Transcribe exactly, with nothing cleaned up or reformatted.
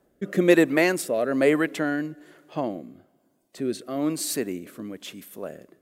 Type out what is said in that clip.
who committed manslaughter may return home to his own city from which he fled.